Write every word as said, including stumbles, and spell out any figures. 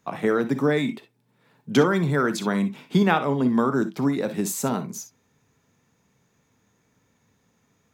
Herod the Great. During Herod's reign, he not only murdered three of his sons,